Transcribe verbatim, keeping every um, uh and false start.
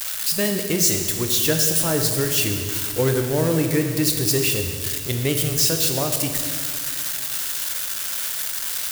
Then is it which justifies virtue, or the morally good disposition, in making such lofty